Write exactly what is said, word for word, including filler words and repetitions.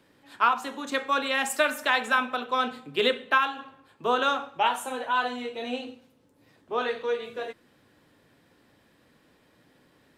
आपसे पूछे पॉलिएस्टर्स का एग्जाम्पल कौन? गिलिप्टाल। बोलो, बात समझ आ रही है कि नहीं? बोले, कोई दिक्कत